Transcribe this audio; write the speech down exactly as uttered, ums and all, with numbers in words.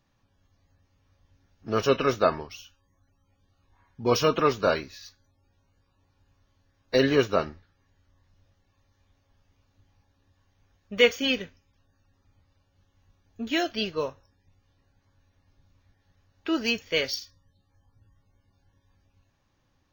Nosotros damos. Vosotros dais. Ellos dan. Decir. Yo digo. Tú dices.